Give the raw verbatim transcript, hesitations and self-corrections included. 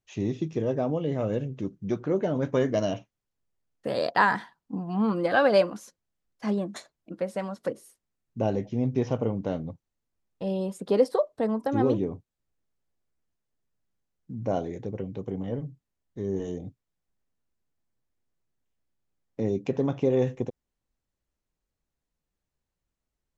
Sí, si quieres hagámosle, a ver, yo, yo creo que no me puedes ganar. Será. Mm, ya lo veremos. Está bien, empecemos pues. Dale, ¿quién empieza preguntando? Eh, si quieres tú, pregúntame a ¿Tú o mí. yo? Dale, yo te pregunto primero. Eh, eh, ¿qué temas quieres que te...